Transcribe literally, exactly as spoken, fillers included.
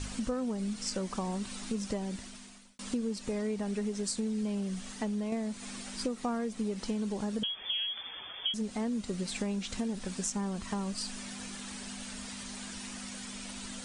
Berwin, so-called, was dead. He was buried under his assumed name, and there, so far as the obtainable evidence, was an end to the strange tenant of the Silent House.